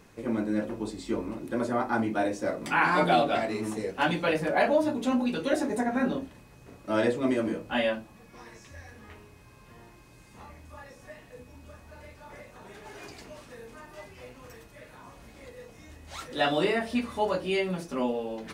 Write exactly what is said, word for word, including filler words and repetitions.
Hay que mantener tu posición, ¿no? El tema se llama A mi parecer, ¿no? Ah, a okay, mi okay. parecer. A mi parecer. A ver, vamos a escuchar un poquito. ¿Tú eres el que está cantando? No, él es un amigo mío. Ah, ya. La movida hip hop aquí en nuestro